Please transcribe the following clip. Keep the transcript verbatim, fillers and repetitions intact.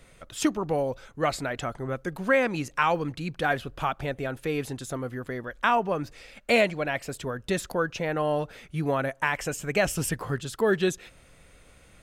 the Super Bowl, Russ and I talking about the Grammys, album deep dives with Pop Pantheon faves into some of your favorite albums, and you want access to our Discord channel, you want access to the guest list at Gorgeous Gorgeous,